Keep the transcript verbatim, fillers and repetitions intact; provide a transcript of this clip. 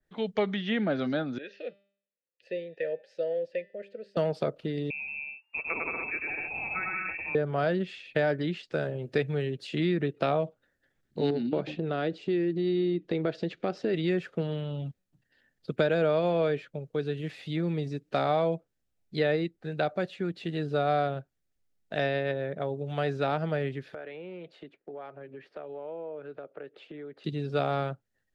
Com o P U B G, mais ou menos, isso? Sim, tem a opção sem construção, só que é mais realista em termos de tiro e tal. O uhum. Fortnite, ele tem bastante parcerias com super-heróis, com coisas de filmes e tal. E aí dá pra te utilizar é, algumas armas diferentes, tipo armas do Star Wars, dá pra te utilizar